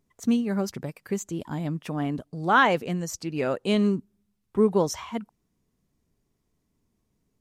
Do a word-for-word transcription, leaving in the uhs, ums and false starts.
It's me, your host, Rebecca Christie. I am joined live in the studio in Bruegel's headquarters.